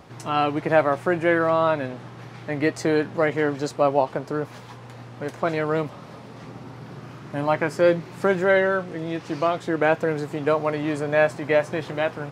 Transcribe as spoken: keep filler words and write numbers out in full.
Uh, we could have our refrigerator on and, and get to it right here just by walking through. We have plenty of room. And like I said, refrigerator, you can get your bunks or your bathrooms if you don't want to use a nasty gas station bathroom.